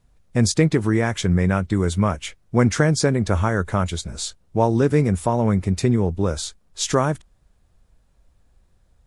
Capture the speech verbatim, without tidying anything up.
Instinctive reaction may not do as much. When transcending to higher consciousness, while living and following continual bliss, strive